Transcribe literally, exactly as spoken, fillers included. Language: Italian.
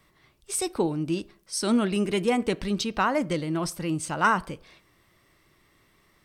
I secondi sono l'ingrediente principale delle nostre insalate.